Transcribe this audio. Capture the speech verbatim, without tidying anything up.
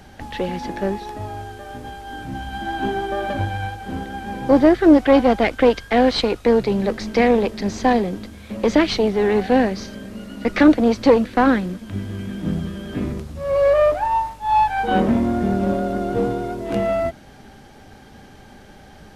Factory, I suppose. Although from the graveyard that great L-shaped building looks derelict and silent, it's actually the reverse. The company's doing fine.